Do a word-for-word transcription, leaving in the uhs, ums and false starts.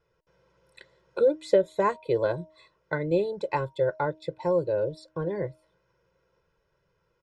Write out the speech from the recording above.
Groups of facula are named after archipelagos on Earth.